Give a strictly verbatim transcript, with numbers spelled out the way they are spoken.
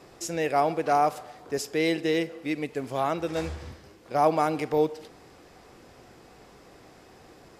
Der Raumbedarf des B L D wird mit dem vorhandenen Raumangebot